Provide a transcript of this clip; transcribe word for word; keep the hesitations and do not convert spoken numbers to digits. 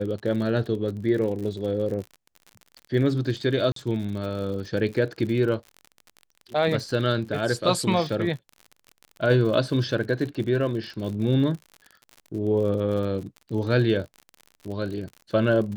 يبقى كمالها تبقى كبيرة ولا صغيرة. في ناس بتشتري أسهم آه، شركات كبيرة، ايوه بس أنا أنت عارف أسهم بتستثمر الشركات فيها. أيوة أسهم الشركات الكبيرة مش مضمونة و... وغالية وغالية فأنا ب-